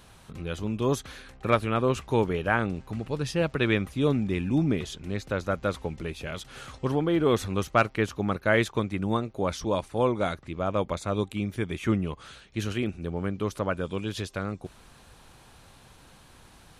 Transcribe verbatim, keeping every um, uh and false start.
de asuntos relacionados co verán, como pode ser a prevención de lumes nestas datas complexas. Os bombeiros dos parques comarcais continúan coa súa folga activada o pasado quince de xuño. Iso sí, de momento os traballadores están